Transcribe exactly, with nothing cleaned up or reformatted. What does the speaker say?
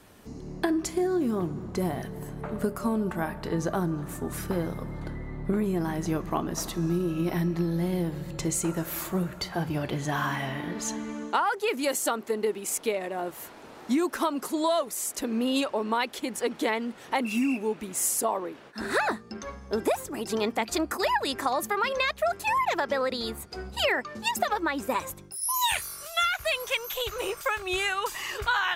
Until your death, the contract is unfulfilled. Realize your promise to me and live to see the fruit of your desires. I'll give you something to be scared of. You come close to me or my kids again, and you will be sorry. Huh. This raging infection clearly calls for my natural curative abilities. Here, use some of my zest. Nothing can keep me from you. Uh,